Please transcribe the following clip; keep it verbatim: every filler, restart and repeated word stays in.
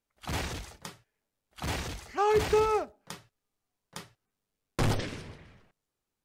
Leute!